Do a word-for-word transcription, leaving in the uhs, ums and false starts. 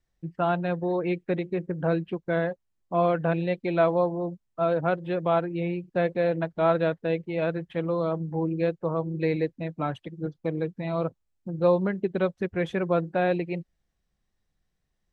इंसान है वो एक तरीके से ढल चुका है। और ढलने के अलावा वो अ, हर ज- बार यही कह कर नकार जाता है कि अरे चलो हम भूल गए तो हम ले लेते हैं, प्लास्टिक यूज कर लेते हैं। और गवर्नमेंट की तरफ से प्रेशर बनता है, लेकिन